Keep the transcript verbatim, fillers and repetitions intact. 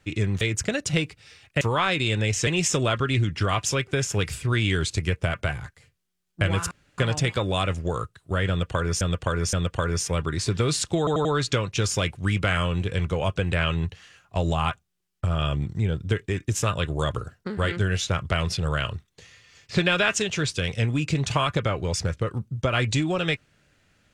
It's going to take a variety, and they say any celebrity who drops like this, like three years to get that back, and wow. it's going to take a lot of work, right, on the part of the on the part of the on the part of the celebrity. So those scores don't just like rebound and go up and down a lot. Um, you know, it, it's not like rubber, mm-hmm. right? They're just not bouncing around. So now that's interesting, and we can talk about Will Smith, but but I do want to make